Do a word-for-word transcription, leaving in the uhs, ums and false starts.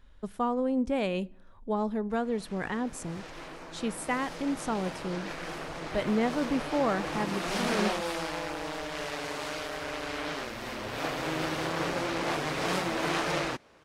The following day, while her brothers were absent, she sat in solitude, but never before had the time